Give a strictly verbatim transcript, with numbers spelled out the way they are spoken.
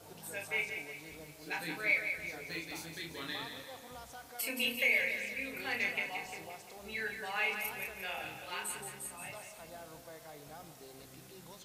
That's rare. To be fair, you kind of get weird lives with uh, glasses inside.